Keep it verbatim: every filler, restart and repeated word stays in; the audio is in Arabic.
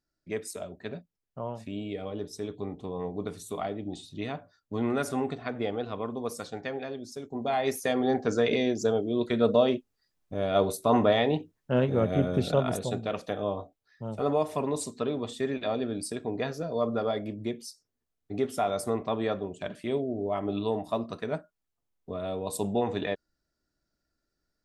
جبس او كده. اه. في قوالب سيليكون تبقى موجوده في السوق عادي بنشتريها، وبالمناسبه ممكن حد يعملها برضو، بس عشان تعمل قالب السيليكون بقى عايز تعمل انت زي ايه، زي ما بيقولوا كده داي، آه، او اسطمبه يعني. ايوه اكيد تشتغل آه، علشان باسطمبة. تعرف تعمل اه. اه. فانا بوفر نص الطريق وبشتري القوالب السيليكون جاهزه، وابدا بقى اجيب جبس، جبس على اسمنت ابيض ومش عارف ايه، واعمل لهم خلطه كده و- واصبهم في القالب.